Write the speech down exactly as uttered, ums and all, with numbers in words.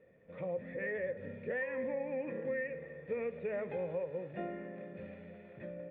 Cuphead gambled with the devil.